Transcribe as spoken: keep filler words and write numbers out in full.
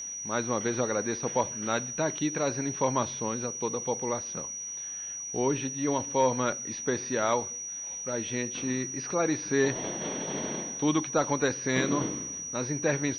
Mais uma vez eu agradeço a oportunidade de estar aqui trazendo informações a toda a população. Hoje, de uma forma especial, para a gente esclarecer tudo o que está acontecendo nas intervenções